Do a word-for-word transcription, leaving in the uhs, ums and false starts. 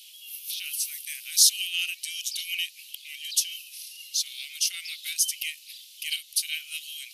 shots like that. I saw a lot of dudes doing it on YouTube, so I'm gonna try my best to get get up to that level and